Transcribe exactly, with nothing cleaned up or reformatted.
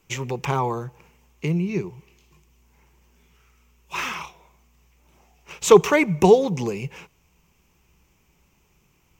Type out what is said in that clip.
immeasurable power in you. Wow. So pray boldly.